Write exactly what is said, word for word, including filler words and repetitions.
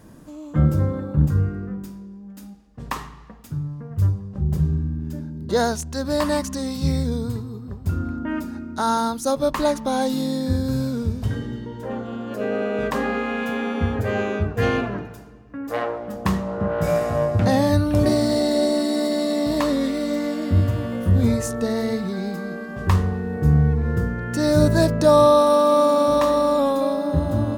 Just to be next to you, I'm so perplexed by you. And if we stay till the dawn,